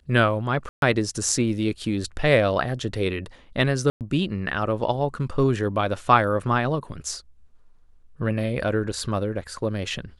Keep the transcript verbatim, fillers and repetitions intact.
No, my pride is to see the accused pale, agitated, and as though beaten out of all composure by the fire of my eloquence." Renee uttered a smothered exclamation.